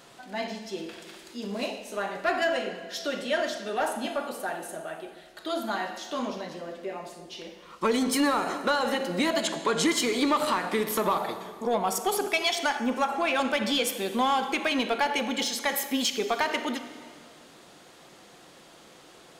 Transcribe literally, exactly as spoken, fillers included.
на детей. И мы с вами поговорим, что делать, чтобы вас не покусали собаки. Кто знает, что нужно делать в первом случае? Валентина, надо взять веточку, поджечь и махать перед собакой. Рома, способ, конечно, неплохой, и он подействует. Но ты пойми, пока ты будешь искать спички, пока ты будешь...